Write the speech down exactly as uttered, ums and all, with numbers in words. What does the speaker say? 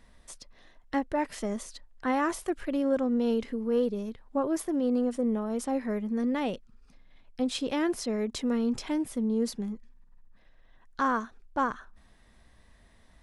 At breakfast, I asked the pretty little maid who waited what was the meaning of the noise I heard in the night, and she answered to my intense amusement, "Ah, bah,